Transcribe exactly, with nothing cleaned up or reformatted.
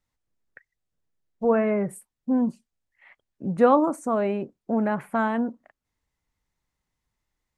Pues mm, yo soy una fan